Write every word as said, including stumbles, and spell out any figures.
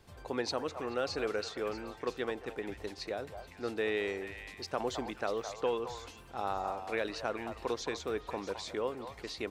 Comenzamos con una celebración propiamente penitencial, donde estamos invitados todos a realizar un proceso de conversión que siempre